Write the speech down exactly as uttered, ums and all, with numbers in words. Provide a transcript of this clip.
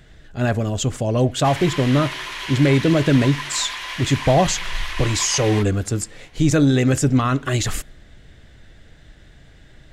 and everyone else will follow. Southgate's done that. He's made them like the mates, which is boss, but he's so limited. He's a limited man, and he's a